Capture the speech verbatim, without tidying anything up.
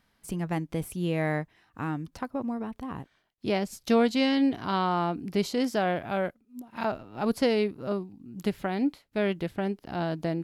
event this year. Um, talk about more about that. Yes, Georgian uh, dishes are, are uh, I would say, uh, different, very different uh, than